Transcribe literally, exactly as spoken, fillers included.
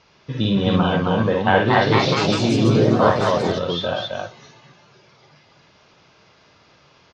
دینی مردم به تدریج چیزی روی راه گذاشته است.